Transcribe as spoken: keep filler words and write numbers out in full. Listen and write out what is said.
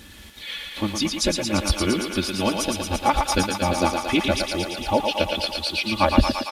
Von siebzehnhundertzwölf bis neunzehnhundertachtzehn war Sankt Petersburg die Hauptstadt des Russischen Reichs.